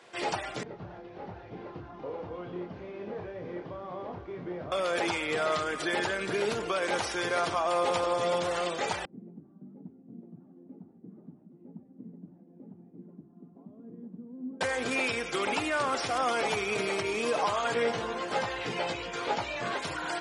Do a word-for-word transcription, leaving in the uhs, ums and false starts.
बिहारी आज रंग बरस रहा। रही दुनिया सारी और